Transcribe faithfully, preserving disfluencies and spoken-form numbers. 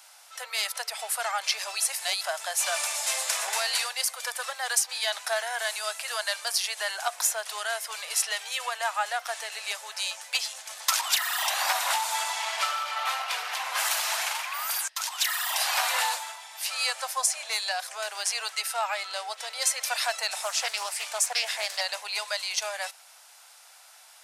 التنمية يفتتح فرعا جهوي في قسم. واليونسكو تتبنى رسميا قرارا يؤكد أن المسجد الأقصى تراث إسلامي ولا علاقة لليهود به. في تفاصيل الأخبار، وزير الدفاع الوطني سيد فرحات الحرشاني وفي تصريح له اليوم لجارة